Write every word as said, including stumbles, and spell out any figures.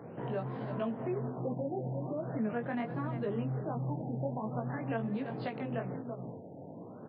Donc, tu sais, c'est une reconnaissance de l'implication qu'ils font dans le travail de leur milieu, chacun de leur milieu.